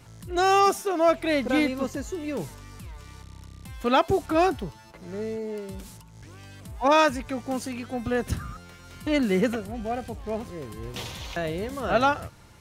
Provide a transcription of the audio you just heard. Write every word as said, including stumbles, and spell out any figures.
Nossa, eu não acredito. Pra mim você sumiu. Fui lá pro canto. Me... Quase que eu consegui completar. Beleza, vambora pro próximo. Beleza. Aí, mano. Olha lá.